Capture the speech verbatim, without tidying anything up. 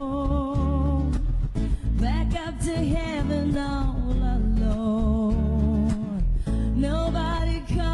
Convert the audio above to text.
Back up to heaven all alone. Nobody